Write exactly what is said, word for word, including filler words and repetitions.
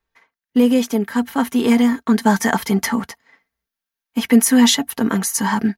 lege ich den Kopf auf die Erde und warte auf den Tod. Ich bin zu erschöpft, um Angst zu haben.